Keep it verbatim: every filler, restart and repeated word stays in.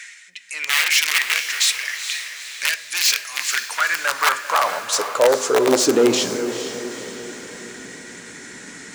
In leisurely retrospect, that visit offered quite a number of problems that called for elucidation.